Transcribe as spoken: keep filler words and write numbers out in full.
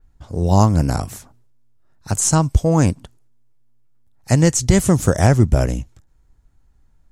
long enough, at some point, and it's different for everybody,